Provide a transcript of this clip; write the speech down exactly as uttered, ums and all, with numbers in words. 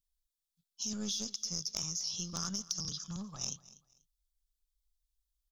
He rejected as he wanted to leave Norway.